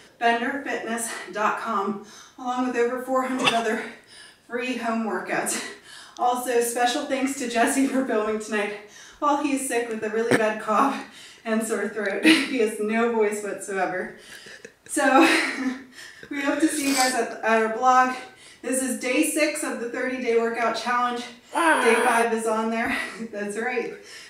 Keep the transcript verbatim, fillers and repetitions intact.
bender fitness dot com, along with over four hundred other free home workouts. Also, special thanks to Jesse for filming tonight while he's sick with a really bad cough and sore throat. He has no voice whatsoever. So, we hope to see you guys at, at our blog. This is day six of the thirty day workout challenge. Day five is on there. That's right.